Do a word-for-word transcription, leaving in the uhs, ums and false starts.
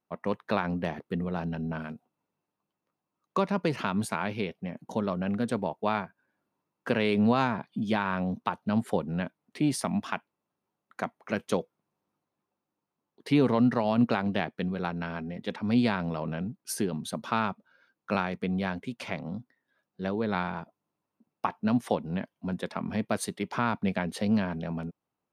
จอดรถกลางแดดเป็นเวลานานๆก็ถ้าไปถามสาเหตุเนี่ยคนเหล่านั้นก็จะบอกว่าเกรงว่ายางปัดน้ำฝนน่ะที่สัมผัสกับกระจกที่ร้อนๆกลางแดดเป็นเวลานานเนี่ยจะทำให้ยางเหล่านั้นเสื่อมสภาพกลายเป็นยางที่แข็งแล้วเวลาปัดน้ำฝนเนี่ยมันจะทำให้ประสิทธิภาพในการใช้งานเนี่ยมัน